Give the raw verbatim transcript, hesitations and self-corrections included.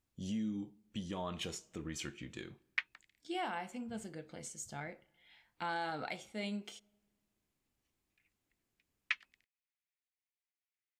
you beyond just the research you do? Yeah, I think that's a good place to start. Um, I think